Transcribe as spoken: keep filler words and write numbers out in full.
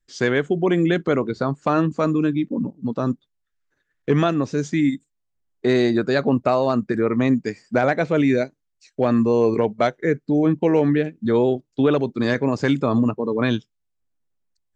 se ve fútbol inglés, pero que sean fan, fan de un equipo, no, no tanto. Es más, no sé si eh, yo te había contado anteriormente, da la casualidad, cuando Dropback estuvo en Colombia, yo tuve la oportunidad de conocerlo y tomarme una foto con él.